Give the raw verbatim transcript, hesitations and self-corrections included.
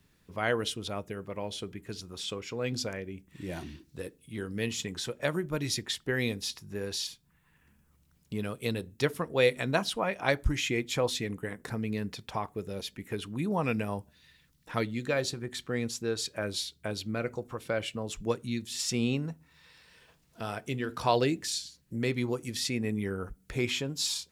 The virus was out there, but also because of the social anxiety yeah. that you're mentioning. So everybody's experienced this, you know, in a different way. And that's why I appreciate Chelsea and Grant coming in to talk with us, because we want to know how you guys have experienced this as, as medical professionals, what you've seen uh, in your colleagues, maybe what you've seen in your patients,